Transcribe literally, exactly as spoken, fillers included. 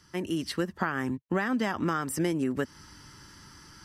each with Prime. Round out Mom's menu with